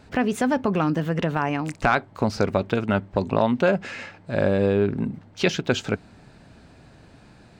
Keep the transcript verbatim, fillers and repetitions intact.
Prawicowe poglądy wygrywają. Tak, konserwatywne poglądy. Cieszy też frekwencja.